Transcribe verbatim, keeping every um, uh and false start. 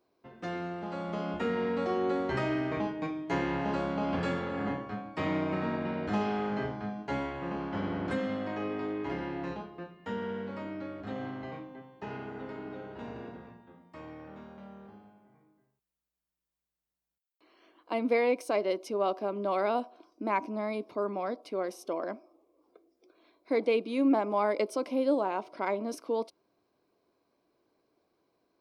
I'm very excited to welcome Nora McInerney-Pourmort to our store. Her debut memoir, It's Okay to Laugh, Crying is Cool